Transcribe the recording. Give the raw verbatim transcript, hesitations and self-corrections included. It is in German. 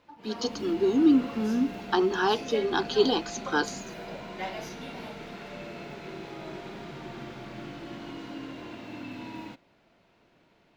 Bietet in Wilmington einen Halt für den Akela Express.